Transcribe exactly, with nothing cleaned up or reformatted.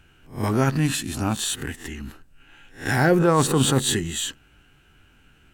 Bagātnieks iznācis pretīm. Tēvdēls tam sacījis: